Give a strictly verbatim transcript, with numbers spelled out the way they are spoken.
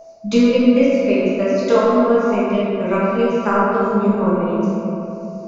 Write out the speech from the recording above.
During this phase, the storm was centered roughly south of New Orleans.